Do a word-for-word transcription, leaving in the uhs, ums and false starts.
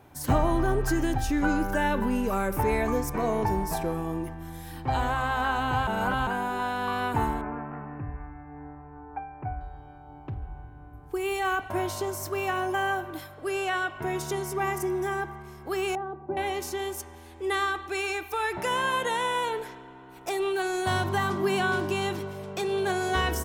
Hold on to the truth that we are fearless, bold, and strong. Ah, we are precious, we are loved, we are precious, rising up. We are precious, not be forgotten. In the love that we all give, in the lives